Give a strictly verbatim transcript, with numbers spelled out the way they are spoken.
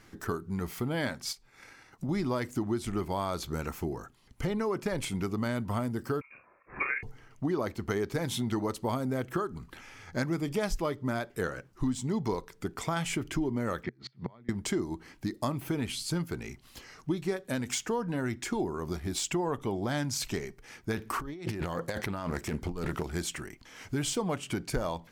curtain of finance. We like the Wizard of Oz metaphor. Pay no attention to the man behind the curtain. We like to pay attention to what's behind that curtain. And with a guest like Matt Ehret, whose new book, The Clash of Two Americas, Volume two, The Unfinished Symphony, we get an extraordinary tour of the historical landscape that created our economic and political history. There's so much to tell,